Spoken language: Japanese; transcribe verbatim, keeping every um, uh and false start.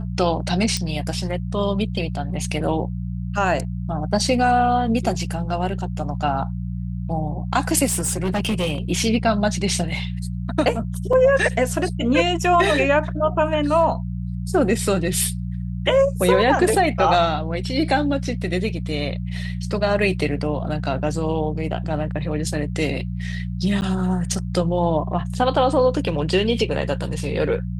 と試しに私ネットを見てみたんですけど、はい。まあ、私が見た時間が悪かったのか、もうアクセスするだけでいちじかん待ちでしたね。え、そういう、え、それって入場の予約のための、そうです、そうです。え、もう予そうなんです約サイトか？がもういちじかん待ちって出てきて、人が歩いてるとなんか画像ががなんか表示されて、いやー、ちょっともう、まあたまたまその時もじゅうにじぐらいだったんですよ、夜。